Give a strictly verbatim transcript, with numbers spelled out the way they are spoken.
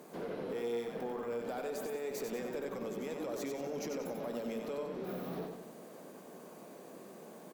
eh, por dar este excelente reconocimiento. Ha sido mucho el acompañamiento